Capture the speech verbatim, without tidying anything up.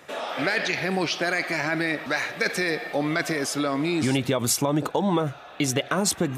وجه مشترک همه وحدت امت اسلامی. Unity of Islamic Ummah is the aspect